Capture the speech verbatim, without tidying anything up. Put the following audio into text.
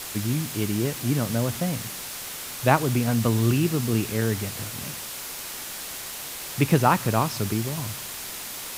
You idiot, you don't know a thing. That would be unbelievably arrogant of me. Because I could also be wrong.